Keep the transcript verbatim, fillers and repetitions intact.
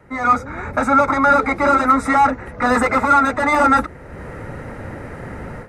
Eso es lo primero que quiero denunciar, que desde que fueron detenidos...